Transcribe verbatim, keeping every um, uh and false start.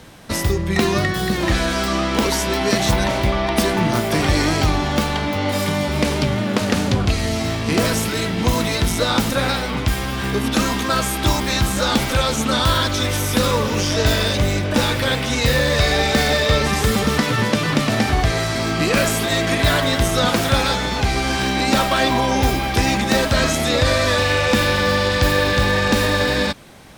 Наступила после вечной темноты. Если будет завтра, вдруг наступит завтра, значит все уже не так, как есть. Если грянет завтра, я пойму, ты где-то здесь.